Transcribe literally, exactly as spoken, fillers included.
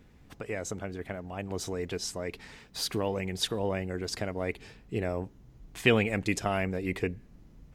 But yeah, sometimes you're kind of mindlessly just like scrolling and scrolling, or just kind of like, you know, filling empty time that you could